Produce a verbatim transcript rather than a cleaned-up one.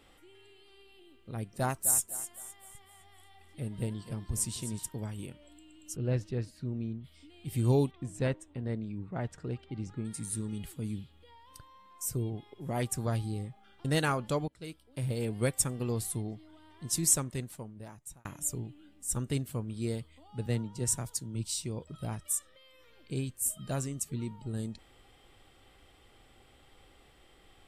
like that, and then you can position it over here. So let's just zoom in. If you hold Z and then you right click, it is going to zoom in for you. So right over here, and then I'll double click a rectangle or so and choose something from the attire. So something from here, but then you just have to make sure that it doesn't really blend.